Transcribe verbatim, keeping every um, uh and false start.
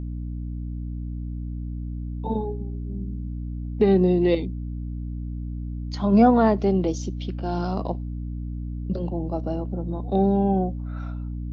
어, 네네네. 정형화된 레시피가 없는 건가 봐요, 그러면. 어.